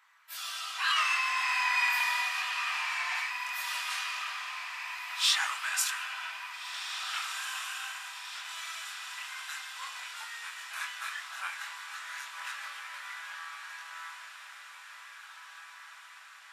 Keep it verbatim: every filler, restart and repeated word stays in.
Shadow Master.